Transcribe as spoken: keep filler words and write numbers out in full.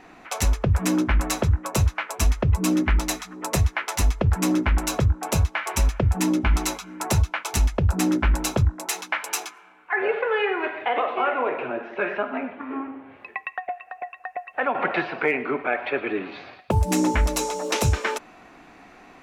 Say something? Mm-hmm. I don't participate in group activities.